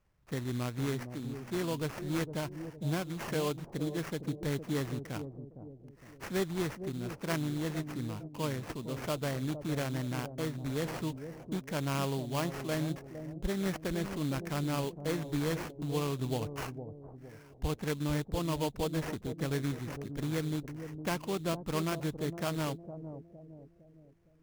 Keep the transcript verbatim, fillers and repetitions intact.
vijesti iz cijeloga svijeta na više od trideset pet jezika. Sve vijesti na stranim jezicima koje su do sada emitirane na es be esu i kanalu Wiseland premještene su na kanal es be es World Watch. Potrebno je ponovo podesiti televizijski prijemnik tako da pronađete kanal